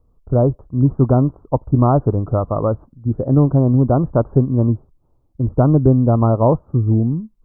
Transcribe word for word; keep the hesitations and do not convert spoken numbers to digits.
vielleicht nicht so ganz optimal für den Körper. Aber es, die Veränderung kann ja nur dann stattfinden, wenn ich imstande bin, da mal rauszuzoomen